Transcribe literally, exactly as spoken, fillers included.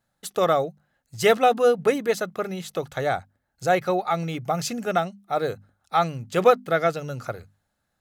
स्ट'रआव जेब्लाबो बै बेसादफोरनि स्टक थाया जायखौ आंनि बांसिन गोनां आरो आं जोबोद रागा जोंनो ओंखारो।